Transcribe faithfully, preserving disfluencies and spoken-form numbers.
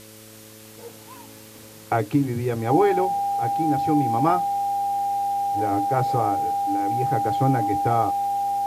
Aquí vivía mi abuelo, aquí nació mi mamá, la casa, la vieja casona que está